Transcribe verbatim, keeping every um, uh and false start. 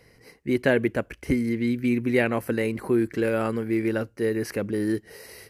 vi är ett arbetarparti, vi vill, vill gärna ha förlängd sjuklön och vi vill att det ska bli